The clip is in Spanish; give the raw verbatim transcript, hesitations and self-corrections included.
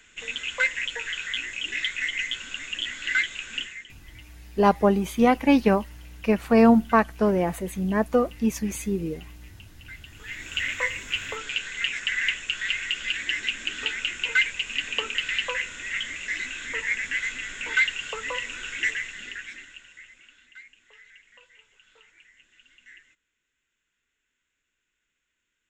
La policía creyó que fue un pacto de asesinato y suicidio.